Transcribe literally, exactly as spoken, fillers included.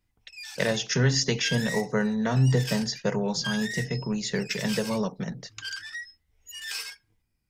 It has jurisdiction over non-defense federal scientific research and development.